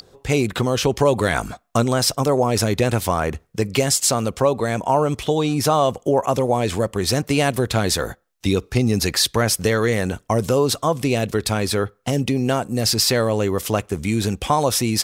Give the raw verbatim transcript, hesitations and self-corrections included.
Paid commercial program. Unless otherwise identified, the guests on the program are employees of or otherwise represent the advertiser. The opinions expressed therein are those of the advertiser and do not necessarily reflect the views and policies